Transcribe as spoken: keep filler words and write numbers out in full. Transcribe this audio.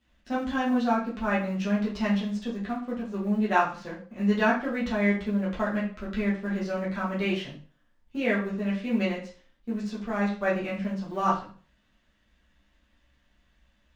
Some time was occupied in joint attentions to the comfort of the wounded officer, and the doctor retired to an apartment prepared for his own accommodation. Here, within a few minutes, he was surprised by the entrance of Lawton.